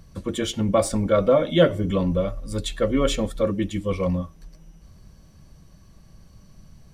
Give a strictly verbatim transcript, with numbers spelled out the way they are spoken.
Co pociesznym basem gada i jak wygląda? Zaciekawiła się w torbie dziwożona.